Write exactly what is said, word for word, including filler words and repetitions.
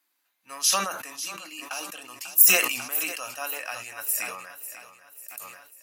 Non sono attendibili altre notizie in merito a tale alienazione.